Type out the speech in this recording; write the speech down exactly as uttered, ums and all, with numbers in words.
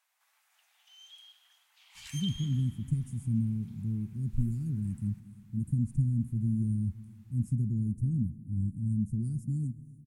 He's important for Texas in their, their R P I ranking when it comes time for the uh, N C double A tournament. Uh, and so last night,